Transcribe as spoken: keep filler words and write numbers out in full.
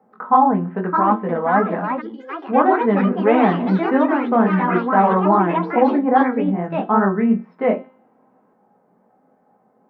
calling for the prophet Elijah. One of them ran and filled a sponge with sour wine, holding it up to him on a reed stick.